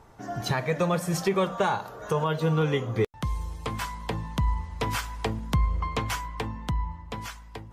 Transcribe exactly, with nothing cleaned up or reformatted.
যাকে তোমার সৃষ্টিকর্তা তোমার জন্য লিখবে।